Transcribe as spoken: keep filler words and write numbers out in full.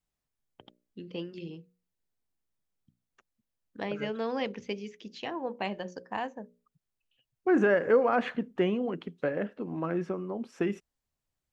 Entendi. Mas eu não lembro. Você disse que tinha algum perto da sua casa? Pois é, eu acho que tem um aqui perto, mas eu não sei